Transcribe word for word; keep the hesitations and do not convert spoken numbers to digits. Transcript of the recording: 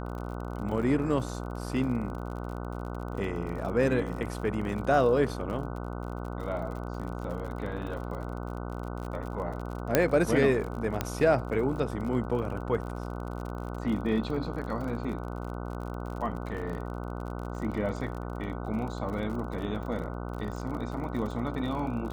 morirnos sin eh, haber sí. experimentado eso, ¿no? Claro, sin saber que hay allá afuera. Tal cual. A mí me parece bueno, que hay demasiadas preguntas y muy pocas respuestas. Sí, de hecho eso que acabas de decir, Juan, que sin quedarse, eh, cómo saber lo que hay allá afuera, esa, esa motivación la ha tenido mucha